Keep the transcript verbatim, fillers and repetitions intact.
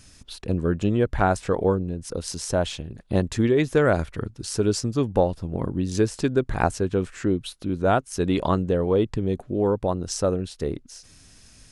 and Virginia passed her ordinance of secession, and two days thereafter, the citizens of Baltimore resisted the passage of troops through that city on their way to make war upon the Southern states.